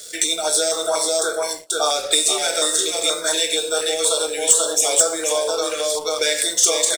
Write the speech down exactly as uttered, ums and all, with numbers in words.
तीन हजार हजार पॉइंट तेजी में तीन महीने के अंदर बहुत सारे न्यूज का फायदा भी रहा होगा। बैंकिंग